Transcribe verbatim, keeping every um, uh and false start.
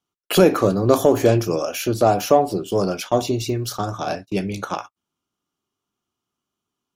最可能的候选者是在双子座的超新星残骸严明卡。